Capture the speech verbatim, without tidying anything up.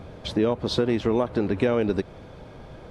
It's the opposite. He's reluctant to go into the